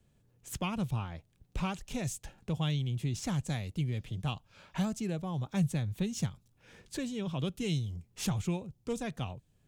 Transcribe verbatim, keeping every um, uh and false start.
Spotify、Podcast 都欢迎您去下载订阅频道，还要记得帮我们按赞分享。最近有好多电影、小说都在搞